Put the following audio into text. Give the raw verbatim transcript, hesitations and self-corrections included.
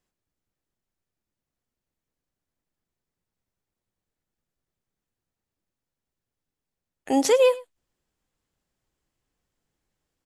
¿En serio?